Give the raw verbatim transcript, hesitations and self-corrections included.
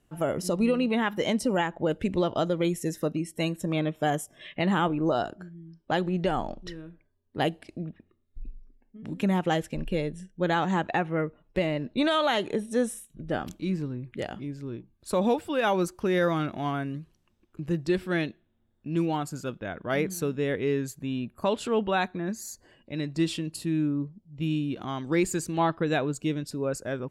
So we don't even have to interact with people of other races for these things to manifest and how we look. Mm-hmm. Like we don't. Yeah. Like we can have light skinned kids without have ever been, you know, like it's just dumb. Easily. Yeah. Easily. So hopefully I was clear on on the different nuances of that, right? Mm-hmm. So there is the cultural blackness in addition to the um, racist marker that was given to us as a